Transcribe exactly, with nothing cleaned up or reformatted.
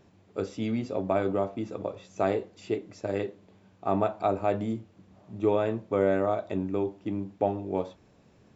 a series of biographies about Syed Sheikh Syed Ahmad Al Hadi Joan Pereira and Low Kim Pong was